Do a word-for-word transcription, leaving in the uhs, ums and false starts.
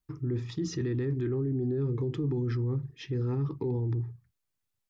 Le fils est l'élève de l'enlumineur gantobruggeois Gérard Ohambo.